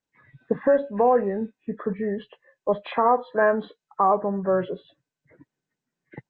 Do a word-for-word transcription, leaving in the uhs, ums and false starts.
The first volume he produced was Childe Slam's album Versus.